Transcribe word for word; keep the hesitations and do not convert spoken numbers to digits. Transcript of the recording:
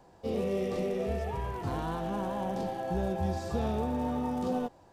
I love you so.